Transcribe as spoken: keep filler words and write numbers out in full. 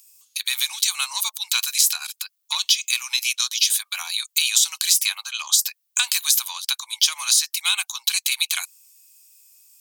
e benvenuti a una nuova puntata di Start. Oggi è lunedì dodici febbraio e io sono Cristiano Dell'Oste. Anche questa volta cominciamo la settimana con tre temi tratti.